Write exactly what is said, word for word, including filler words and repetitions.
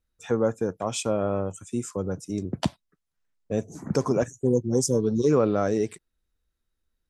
تحب بقى تتعشى خفيف ولا تقيل؟ يعني تاكل أكل كده كويسة بالليل ولا إيه؟